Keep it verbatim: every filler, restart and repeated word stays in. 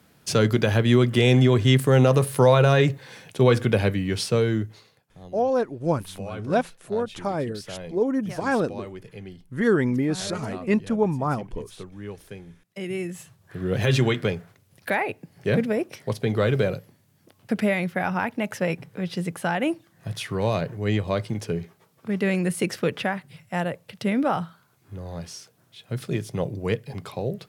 So good to have you again. You're here for another Friday. It's always good to have you. You're so... Um, All at once, my left fore tire exploded yeah. violently, veering me aside um, into yeah, a milepost. It's the real thing. It is. How's your week been? Great. Yeah? Good week. What's been great about it? Preparing for our hike next week, which is exciting. That's right. Where are you hiking to? We're doing the six-foot track out at Katoomba. Nice. Hopefully it's not wet and cold.